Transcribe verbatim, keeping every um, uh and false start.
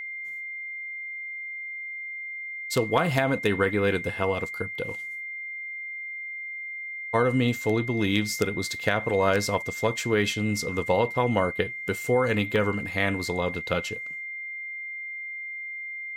So why haven't they regulated the hell out of crypto? Part of me fully believes that it was to capitalize off the fluctuations of the volatile market before any government hand was allowed to touch it.